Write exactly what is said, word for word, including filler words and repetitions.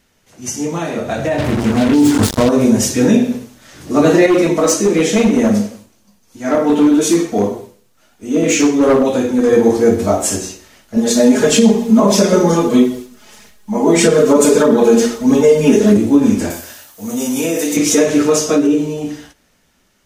И снимаю опять-таки нагрузку с половины спины. Благодаря этим простым решениям я работаю до сих пор. И я еще буду работать, не дай бог, лет двадцать. Конечно, я не хочу, но всякое может быть. Могу еще лет двадцать работать. У меня нет радикулита. У меня нет этих всяких воспалений.